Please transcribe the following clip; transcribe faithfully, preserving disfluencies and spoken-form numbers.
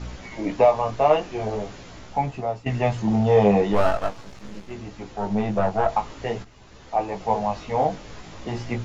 Davantage, euh, comme tu l'as si bien souligné, il y a la possibilité de se former, d'avoir accès à l'information et